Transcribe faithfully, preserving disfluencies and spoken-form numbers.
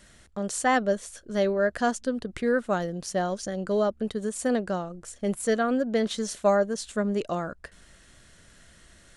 On Sabbaths they were accustomed to purify themselves and go up into the synagogues, and sit on the benches farthest from the ark.